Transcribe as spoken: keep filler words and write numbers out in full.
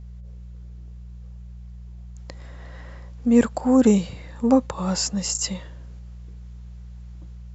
меркурий в опасности